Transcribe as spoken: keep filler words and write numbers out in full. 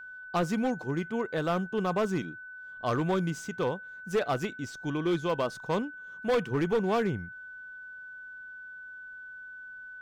আজি মোৰ ঘড়ীটোৰ এলাৰ্মটো নাবাজিল আৰু মই নিশ্চিত যে আজি স্কুললৈ যোৱা বাছখন মই ধৰিব নোৱাৰিম।